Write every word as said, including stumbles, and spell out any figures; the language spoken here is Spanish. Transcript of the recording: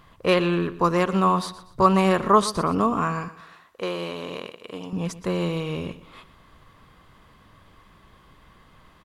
el podernos poner rostro, ¿no? a, eh, en este